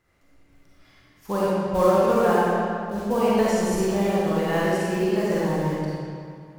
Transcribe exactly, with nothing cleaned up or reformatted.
Fue, por otro lado, un poeta sensible a las novedades líricas del momento.